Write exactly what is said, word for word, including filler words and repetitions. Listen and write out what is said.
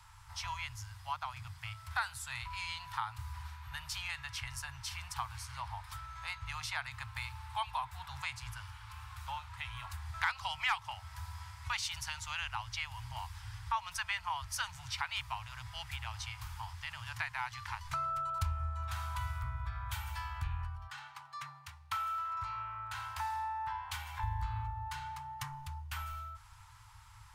旧院子挖到一个碑，淡水育婴堂仁济院的前身，清朝的时候哈，哎留下了一个碑，鳏寡孤独废疾者都可以用。港口庙口会形成所谓的老街文化，那我们这边哈政府强力保留的剥皮老街，好，等等我就带大家去看。